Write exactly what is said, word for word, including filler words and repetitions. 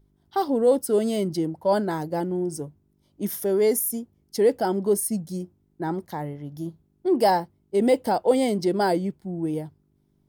Ha hụrụ otu onye njem ka ọ na-aga n'ụzọ. Ifufe wee sị, chere ka m gosi gị na m karịrị gị. M ga-eme ka onye njem a yipụ uwe ya.